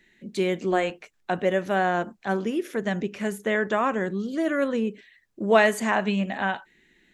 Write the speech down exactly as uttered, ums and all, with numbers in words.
did like a bit of a, a leave for them because their daughter literally was having a